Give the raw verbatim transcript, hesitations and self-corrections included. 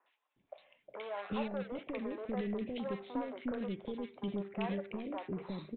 Et on rappelait que le modèle de financement des collectivités locales est à